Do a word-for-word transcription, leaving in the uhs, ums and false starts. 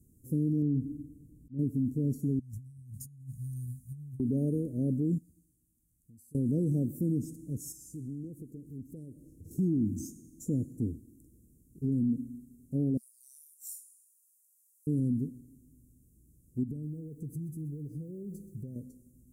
family making Presley's her daughter, Aubrey. And so they have finished a significant, in fact, huge chapter in our lives. And we don't know what the future will hold, but